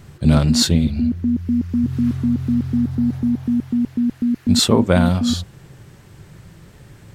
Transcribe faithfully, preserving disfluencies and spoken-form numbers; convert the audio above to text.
and unseen, and so vast